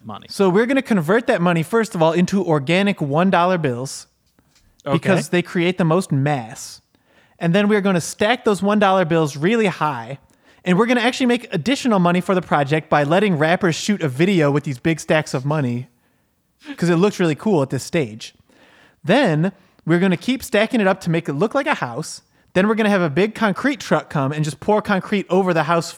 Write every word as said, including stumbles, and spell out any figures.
money. So we're going to convert that money, first of all, into organic one dollar bills okay. because they create the most mass. And then we're going to stack those one dollar bills really high. And we're going to actually make additional money for the project by letting rappers shoot a video with these big stacks of money because it looks really cool at this stage. Then we're going to keep stacking it up to make it look like a house. Then we're going to have a big concrete truck come and just pour concrete over the house